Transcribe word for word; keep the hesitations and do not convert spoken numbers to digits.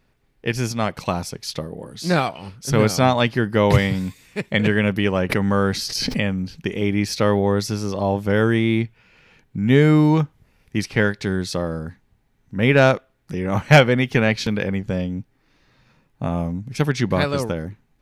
it is not classic Star Wars. No. So no. It's not like you're going and you're going to be like immersed in the eighties Star Wars. This is all very new. These characters are made up. They don't have any connection to anything. Um, except for Chewbacca's Kylo, there.